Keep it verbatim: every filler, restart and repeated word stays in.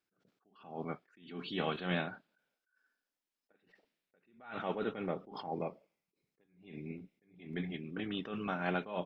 ภูเขาแบบสีเขียวๆใช่ไหมฮะแต่ที่แต่ที่บ้านเขาก็จะเป็นแบบภูเขาแบบเป็นหินเป็นหินเป็นหินไม่มีต้นไม้แล้วก็